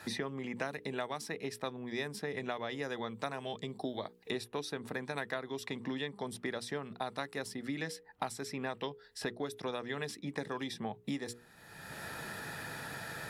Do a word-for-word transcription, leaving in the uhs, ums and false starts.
misión militar en la base estadounidense en la bahía de Guantánamo, en Cuba. Estos se enfrentan a cargos que incluyen conspiración, ataque a civiles, asesinato, secuestro de aviones y terrorismo. Y des